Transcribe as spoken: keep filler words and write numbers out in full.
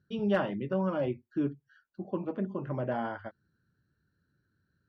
ยิ่งใหญ่ไม่ต้องอะไรคือทุกคนก็เป็นคนธรรมดาครับ